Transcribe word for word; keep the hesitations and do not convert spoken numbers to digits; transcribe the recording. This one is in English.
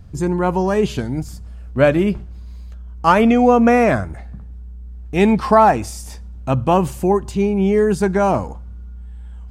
in Revelations. Ready? I knew a man in Christ above fourteen years ago,